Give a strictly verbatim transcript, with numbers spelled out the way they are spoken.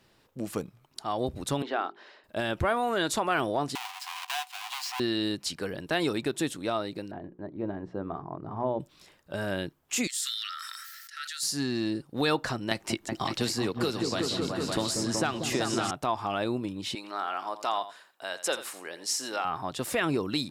部分。好，我补充一下，呃 ，Bright Moment 的创办人我忘记是几个人，但有一个最主要的一个男一个男生嘛，然后呃，据说他就是 well connected 啊，就是有各种关系，从时尚圈啊到好莱坞明星啦，然后到呃政府人士啊，哈，就非常有利